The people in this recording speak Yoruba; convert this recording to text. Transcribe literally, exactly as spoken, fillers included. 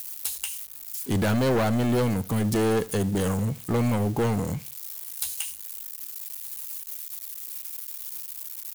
ìdá mẹ́wàá mílíọ̀nù kan jẹ́ ẹgbẹ̀rún lọ́nà ọgọ́rùn-ún.